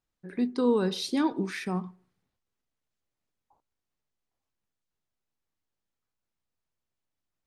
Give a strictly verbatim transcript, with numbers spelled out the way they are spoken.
Plutôt euh, chien ou chat?